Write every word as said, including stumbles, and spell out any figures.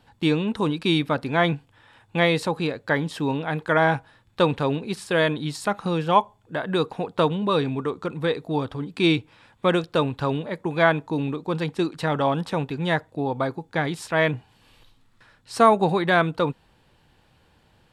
tiếng Thổ Nhĩ Kỳ và tiếng Anh. Ngay sau khi hạ cánh xuống Ankara, Tổng thống Israel Isaac Herzog đã được hộ tống bởi một đội cận vệ của Thổ Nhĩ Kỳ và được Tổng thống Erdogan cùng đội quân danh dự chào đón trong tiếng nhạc của bài quốc ca Israel. Sau cuộc hội đàm, Tổng